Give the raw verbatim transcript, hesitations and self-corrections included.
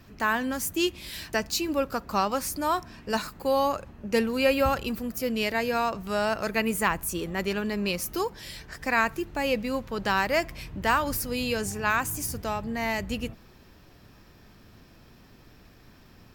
da čim bolj kakovostno lahko delujejo in funkcionirajo v organizaciji na delovnem mestu. Hkrati pa je bil poudarek, da usvojijo zlasti sodobne digitalne